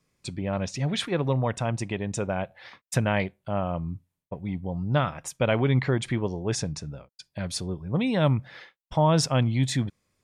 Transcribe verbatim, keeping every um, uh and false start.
to be honest. Yeah, I wish we had a little more time to get into that tonight, um, but we will not. But I would encourage people to listen to those. Absolutely. Let me um pause on YouTube